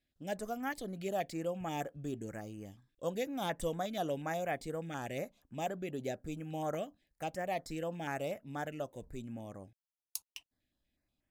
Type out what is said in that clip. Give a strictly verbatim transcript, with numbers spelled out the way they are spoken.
Ng'ato ka ng'ato nigi ratiro mar bedo raia. Onge ng'ato ma inyalo mayo ratiro mare mar bedo japiny moro kata ratiro mare mar loko piny moro.